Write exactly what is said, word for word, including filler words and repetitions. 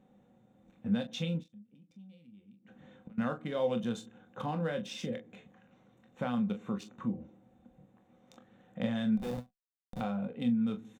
And that changed in eighteen eighty-eight when archaeologist Konrad Schick found the first pool. And uh, in the